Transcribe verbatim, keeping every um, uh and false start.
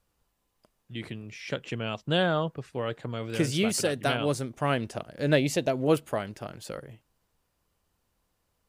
You can shut your mouth now before I come over there. Because you said that wasn't prime time. Uh, no, you said that was prime time. Sorry.